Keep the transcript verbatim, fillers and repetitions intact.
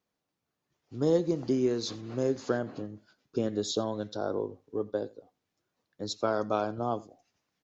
Meg and Dia's Meg Frampton penned a song entitled "Rebecca", inspired by a novel.